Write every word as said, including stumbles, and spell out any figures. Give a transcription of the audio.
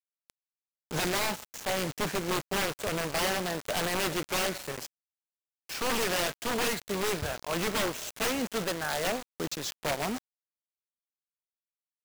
the last scientific reports on environment and energy crisis, truly there are two ways to read them. Or you go straight into denial, which is common,